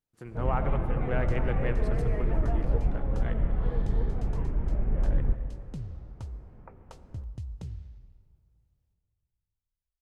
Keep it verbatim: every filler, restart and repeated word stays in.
ان هو عجبك وجايب لك باقي المسلسل كله في الريلز وبتاع. يعني